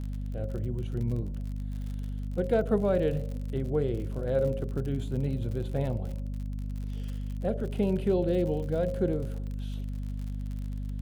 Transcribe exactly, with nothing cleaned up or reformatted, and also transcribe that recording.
after he was removed. But God provided a way for Adam to produce the needs of his family. After Cain killed Abel, God could have